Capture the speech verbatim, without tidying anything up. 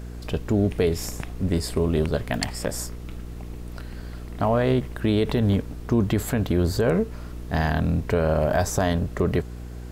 the two page this role user can access. Now I create a new two different user and uh, assign two different